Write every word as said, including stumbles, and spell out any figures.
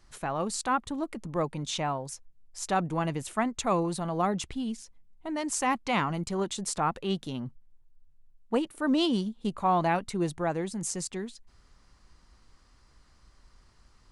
Fellow stopped to look at the broken shells, stubbed one of his front toes on a large piece, and then sat down until it should stop aching. "Wait for me," he called out to his brothers and sisters.